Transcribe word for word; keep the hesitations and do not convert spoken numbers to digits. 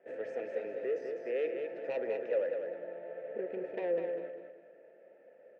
for something this big, it's probably gonna kill it. Moving forward.